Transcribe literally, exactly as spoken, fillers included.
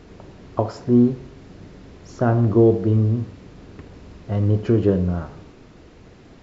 Oxy Sangobin and Neutrogena